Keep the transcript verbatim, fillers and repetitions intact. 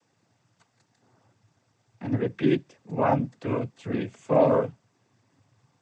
And repeat one, two, three, four.